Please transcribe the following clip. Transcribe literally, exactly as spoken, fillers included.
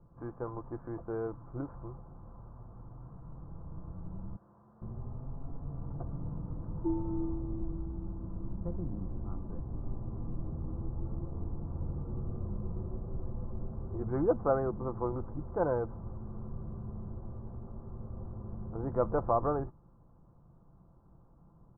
Büchern muss die Füße lüften. Ich habe wieder zwei Minuten verfolgt, das gibt's ja nicht. Also ich glaube, der Fahrplan ist